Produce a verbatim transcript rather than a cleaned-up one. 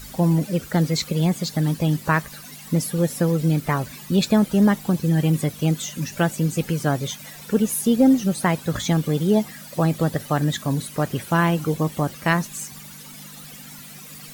como educamos as crianças também tem impacto na sua saúde mental. E este é um tema a que continuaremos atentos nos próximos episódios. Por isso, siga-nos no site do Região de Leiria ou em plataformas como Spotify, Google Podcasts